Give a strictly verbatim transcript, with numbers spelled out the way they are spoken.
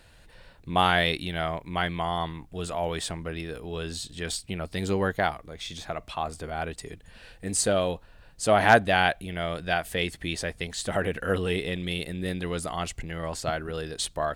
my, you know, my mom was always somebody that was just, you know, things will work out. Like she just had a positive attitude. And so, so I had that, you know, that faith piece, I think, started early in me. And then there was the entrepreneurial side really that sparked